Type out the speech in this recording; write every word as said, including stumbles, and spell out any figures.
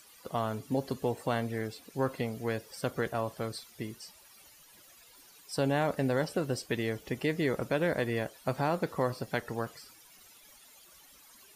on multiple flangers working with separate L F O beats. So now in the rest of this video to give you a better idea of how the chorus effect works.